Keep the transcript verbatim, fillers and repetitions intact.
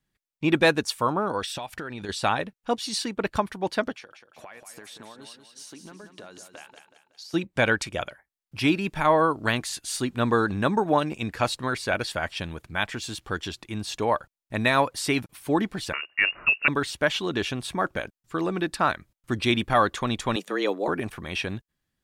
Need a bed that's firmer or softer on either side? Helps you sleep at a comfortable temperature. Quiets their snores? Sleep Number does that. Sleep better together. J D Power ranks Sleep Number number one in customer satisfaction with mattresses purchased in-store. And now save forty percent on Sleep Number Special Edition Smart Bed for a limited time. For J D Power twenty twenty-three award information,